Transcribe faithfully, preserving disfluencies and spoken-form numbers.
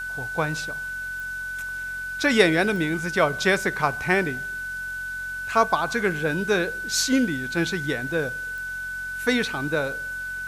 火关小。这演员的名字叫 Jessica Tandy， 她把这个人的心理真是演得非常的